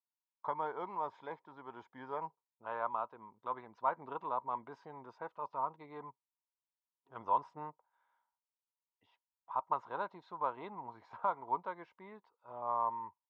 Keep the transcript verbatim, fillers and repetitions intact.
Können wir irgendwas Schlechtes über das Spiel sagen? Na ja, man hat im glaube ich, im zweiten Drittel hat man 'n bisschen das Heft aus der Hand gegeben. Ansonsten ich hat man's relativ souverän, muss ich sagen, runtergespielt. Ähm